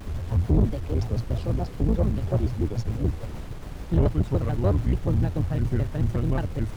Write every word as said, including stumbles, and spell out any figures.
a fin de que estas personas tengan mejores vidas en el mundo. López Obrador dijo en una conferencia de prensa en martes